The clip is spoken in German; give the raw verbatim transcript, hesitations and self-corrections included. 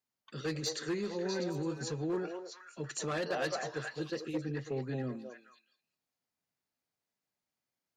Registrierungen wurden sowohl auf zweiter als auch auf dritter Ebene vorgenommen.